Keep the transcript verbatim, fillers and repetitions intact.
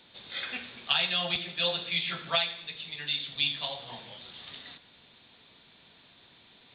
I know we can build a future bright in the communities we call home.